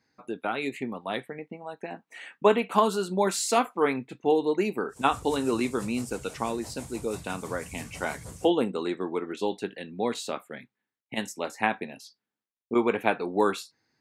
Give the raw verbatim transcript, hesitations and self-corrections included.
the value of human life or anything like that, but it causes more suffering to pull the lever. Not pulling the lever means that the trolley simply goes down the right-hand track. Pulling the lever would have resulted in more suffering, hence less happiness. We would have had the worst